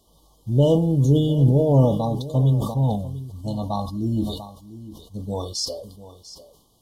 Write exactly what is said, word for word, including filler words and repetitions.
Men dream more about coming home than about leaving, the boy said.